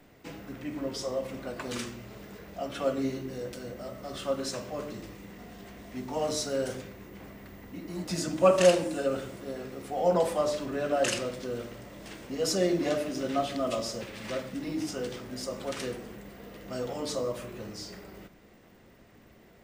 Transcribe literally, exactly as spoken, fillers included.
the people of South Africa can actually uh, uh, actually support it, because uh, it is important uh, uh, for all of us to realize that uh, the S A N D F is a national asset that needs uh, to be supported by all South Africans.